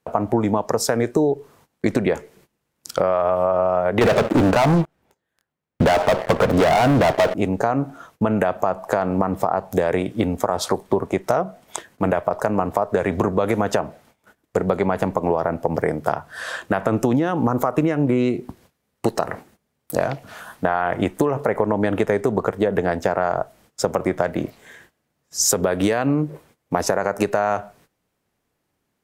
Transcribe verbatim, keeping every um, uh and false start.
delapan puluh lima persen itu itu dia. Uh, dia dapat income, dapat pekerjaan, dapat income, mendapatkan manfaat dari infrastruktur kita, mendapatkan manfaat dari berbagai macam berbagai macam pengeluaran pemerintah. Nah, tentunya manfaat ini yang diputar, ya. Nah, itulah perekonomian kita itu bekerja dengan cara seperti tadi. Sebagian masyarakat kita